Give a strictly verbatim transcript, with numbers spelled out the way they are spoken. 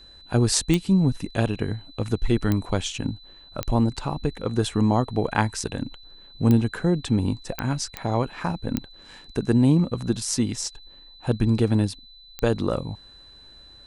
I was speaking with the editor of the paper in question upon the topic of this remarkable accident when it occurred to me to ask how it happened that the name of the deceased had been given as Bedloe.